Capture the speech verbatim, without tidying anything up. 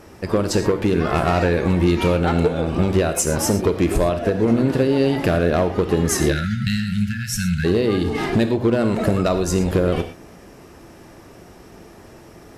Cu orice copil are un viitor în, în viață. Sunt copii foarte buni între ei, care au potențial. Ne interesăm de ei. Ne bucurăm când auzim că